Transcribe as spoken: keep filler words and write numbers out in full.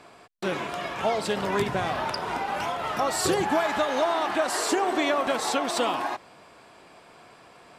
Hauls in the rebound. Osigwe the lob to Silvio De Sousa.